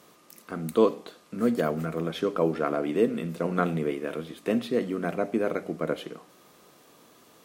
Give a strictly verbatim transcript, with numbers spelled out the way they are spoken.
Amb tot, no hi ha una relació causal evident entre un alt nivell de resistència i una ràpida recuperació.